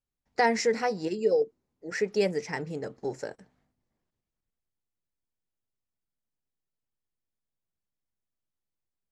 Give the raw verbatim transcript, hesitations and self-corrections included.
但是它也有不是电子产品的部分。